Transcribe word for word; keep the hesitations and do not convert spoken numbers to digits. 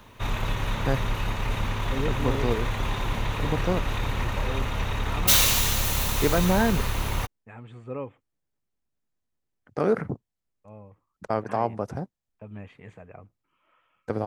اكبر طارق، اكبر طارق. يبقى النعامة. يا عم مش الزرافة. طائر. اه. طب نعام. بتعبط ها؟ طب ماشي اسأل يا عم. انت